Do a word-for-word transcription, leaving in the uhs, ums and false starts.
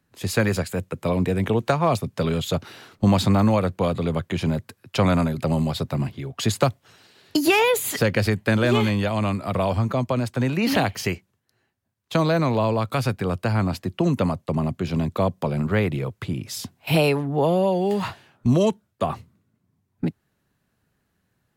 Siis sen lisäksi, että täällä on tietenkin ollut tämä haastattelu, jossa muun muassa nämä nuoret pojat olivat kysyneet John Lennonilta muun muassa tämän hiuksista. Yes! Sekä sitten Lennonin yes. ja Onon rauhankampanjasta, niin lisäksi John Lennon laulaa kasetilla tähän asti tuntemattomana pysyneen kappaleen Radio Peace. Hei, wow. Mutta